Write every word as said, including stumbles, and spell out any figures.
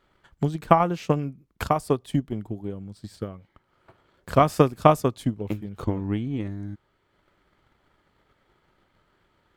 Musikalisch schon ein krasser Typ in Korea, muss ich sagen. Krasser, krasser Typ auf jeden Fall. Korea.